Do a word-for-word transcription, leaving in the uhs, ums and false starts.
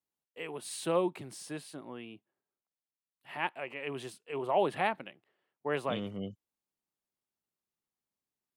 it was so consistently, ha- like it was just, it was always happening. Whereas like, mm-hmm.